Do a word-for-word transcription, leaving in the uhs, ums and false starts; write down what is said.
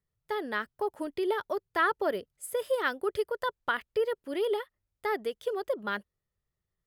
ତା' ନାକ ଖୁଣ୍ଟିଲା ଓ ତା'ପରେ ସେହି ଆଙ୍ଗୁଠିକୁ ତା' ପାଟିରେ ପୂରେଇଲା, ତା' ଦେଖି ମୋତେ ବାନ୍ତି